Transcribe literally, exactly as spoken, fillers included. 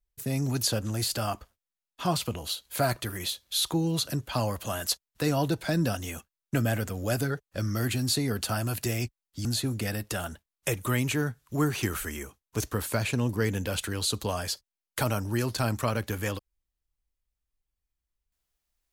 thing would suddenly stop. Hospitals, factories, schools, and power plants, they all depend on you. No matter the weather, emergency, or time of day, you're who get it done. At Grainger, we're here for you with professional-grade industrial supplies. Count on real-time product availability.